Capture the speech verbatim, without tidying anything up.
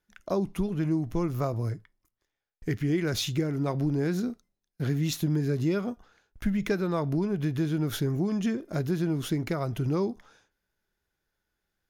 autour de Léopold Fabre. Et puis la cigale narbonnaise, reviste mesadière, publicada a Narbonne de mille neuf cent vingt à mille neuf cent quarante-neuf,